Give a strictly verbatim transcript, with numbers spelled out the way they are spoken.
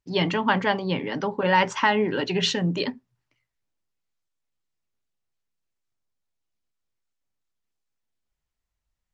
演《甄嬛传》的演员都回来参与了这个盛典。